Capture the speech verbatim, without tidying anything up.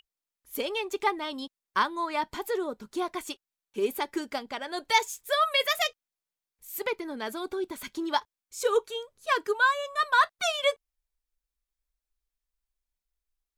制限時間内に暗号やパズルを解き明かし、閉鎖空間からの脱出を目指せ。すべての謎を解いた先には賞金ひゃくまんえんが待っている。